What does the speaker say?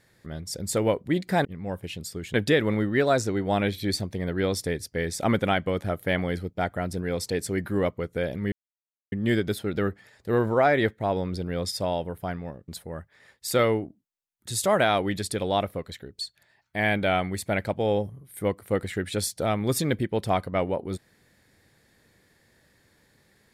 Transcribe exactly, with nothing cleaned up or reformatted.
And so what we'd kind of, a more efficient solution did when we realized that we wanted to do something in the real estate space, Amit and I both have families with backgrounds in real estate, so we grew up with it. And we knew that this were, there were, there were a variety of problems in real solve or find more for. So to start out, we just did a lot of focus groups. And um, we spent a couple focus groups just um, listening to people talk about what was